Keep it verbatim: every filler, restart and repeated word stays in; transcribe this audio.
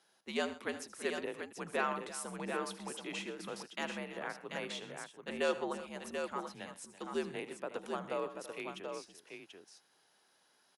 The young prince exhibited would bow into some windows from which issued the most animated acclamations, a noble and handsome countenance illuminated by the flambeau of his pages.